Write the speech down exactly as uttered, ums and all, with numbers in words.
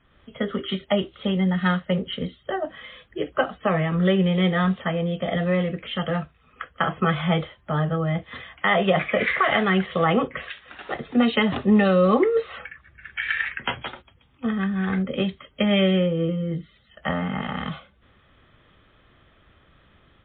which is eighteen and a half inches. So you've got, sorry, I'm leaning in, aren't I? And you're getting a really big shadow. That's my head, by the way. Uh, yes, yeah, so it's quite a nice length. Let's measure gnomes. And it is uh,